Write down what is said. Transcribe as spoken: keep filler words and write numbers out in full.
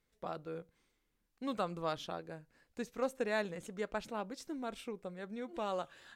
падаю. Ну, там два шага. То есть просто реально, если бы я пошла обычным маршрутом, я бы не упала.